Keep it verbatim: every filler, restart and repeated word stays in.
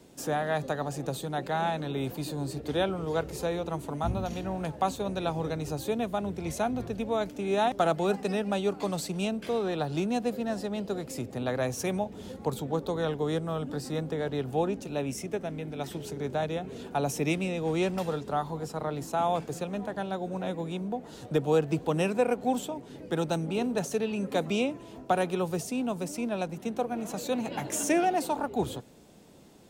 Se haga esta capacitación acá en el edificio consistorial, un lugar que se ha ido transformando también en un espacio donde las organizaciones van utilizando este tipo de actividades para poder tener mayor conocimiento de las líneas de financiamiento que existen. Le agradecemos, por supuesto, que al gobierno del presidente Gabriel Boric, la visita también de la subsecretaria, a la Seremi de Gobierno por el trabajo que se ha realizado, especialmente acá en la comuna de Coquimbo, de poder disponer de recursos, pero también de hacer el hincapié para que los vecinos, vecinas, las distintas organizaciones accedan a esos recursos.